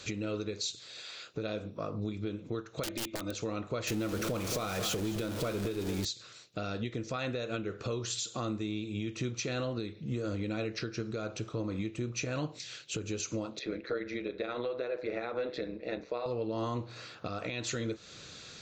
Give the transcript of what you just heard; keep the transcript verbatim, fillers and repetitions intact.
You know that it's that I've uh, we've been we're quite deep on this. We're on question number twenty-five, so we've done quite a bit of these. Uh, you can find that under posts on the YouTube channel, the uh, United Church of God Tacoma YouTube channel. So just want to encourage you to download that if you haven't, and and follow along, uh, answering the